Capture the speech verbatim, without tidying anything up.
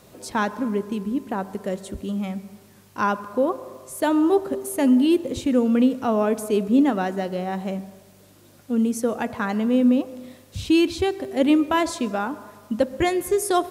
छात्रवृत्ति भी प्राप्त कर चुकी हैं। आपको सम्मुख संगीत शिरोमणि अवार्ड से भी नवाजा गया है। उन्नीस सौ अट्ठानवे में शीर्षक Rimpa Shiva the princess of